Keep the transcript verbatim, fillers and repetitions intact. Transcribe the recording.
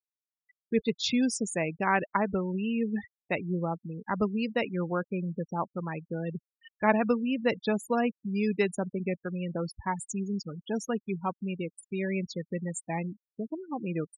We have to choose to say, God, I believe that you love me. I believe that you're working this out for my good. God, I believe that just like you did something good for me in those past seasons, or just like you helped me to experience your goodness then, you're going to help me to